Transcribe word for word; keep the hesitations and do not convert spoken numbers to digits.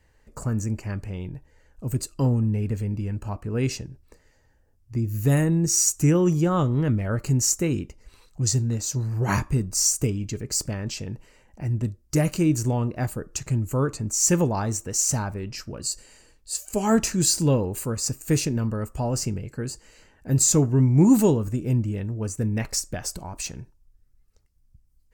cleansing campaign of its own native Indian population. The then still young American state was in this rapid stage of expansion, and the decades-long effort to convert and civilize the savage was far too slow for a sufficient number of policymakers, and so removal of the Indian was the next best option.